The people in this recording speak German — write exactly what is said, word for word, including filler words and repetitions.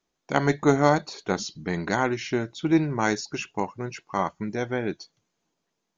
Damit gehört das Bengalische zu den meistgesprochenen Sprachen der Welt.